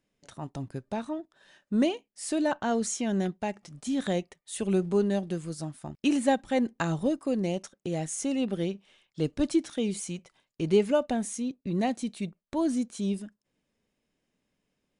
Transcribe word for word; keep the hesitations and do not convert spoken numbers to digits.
en tant que parent, mais cela a aussi un impact direct sur le bonheur de vos enfants. Ils apprennent à reconnaître et à célébrer les petites réussites et développent ainsi une attitude positive